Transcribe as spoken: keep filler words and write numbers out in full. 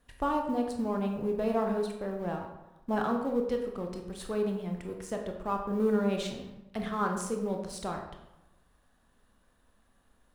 Five next morning we bade our host farewell, my uncle with difficulty persuading him to accept a proper remuneration, and Hans signaled the start.